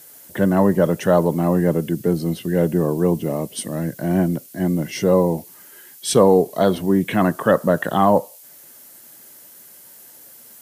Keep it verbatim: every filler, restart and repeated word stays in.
okay, now we got to travel. Now we got to do business. We got to do our real jobs, right? And and the show. So as we kind of crept back out,